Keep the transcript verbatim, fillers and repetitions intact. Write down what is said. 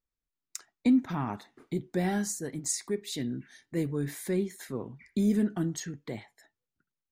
In part, it bears the inscription, "They were faithful even unto death".